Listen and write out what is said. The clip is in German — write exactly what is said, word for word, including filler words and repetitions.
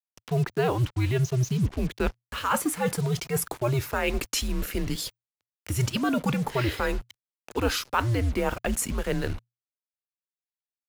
Punkte und Williams haben sieben Punkte. Haas ist halt so ein richtiges Qualifying-Team, finde ich. Die sind immer nur gut im Qualifying. Oder spannender als im Rennen.